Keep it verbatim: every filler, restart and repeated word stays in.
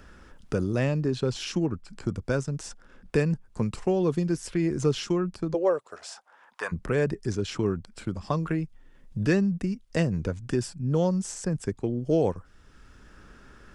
The land is assured to the peasants. Then control of industry is assured to the workers. Then bread is assured to the hungry. Then the end of this nonsensical war.